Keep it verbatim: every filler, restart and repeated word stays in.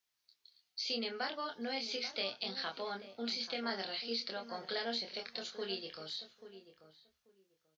Sin embargo, no existe en Japón un sistema de registro con claros efectos jurídicos.